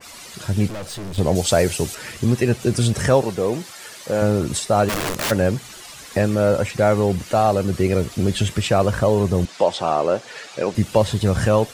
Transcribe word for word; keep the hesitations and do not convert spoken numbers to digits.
Dat ga ik niet laten zien, er zijn allemaal cijfers op. Je moet in het, het is een Gelderdoom, uh, het stadion in Arnhem. En uh, als je daar wil betalen met dingen, dan moet je zo'n speciale Gelderdoom pas halen. En op die pas zet je dan geld.